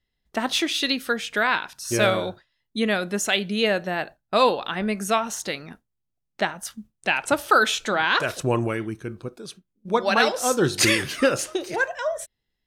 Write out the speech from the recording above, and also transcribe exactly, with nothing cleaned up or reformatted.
that's your shitty first draft. Yeah. So, you know, this idea that, oh, I'm exhausting, that's that's a first draft. That's one way we could put this. What, what might else? others be? Yes. What else?